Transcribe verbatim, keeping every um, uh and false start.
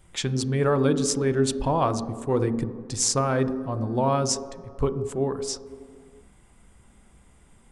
Actions made our legislators pause before they could decide on the laws to be put in force.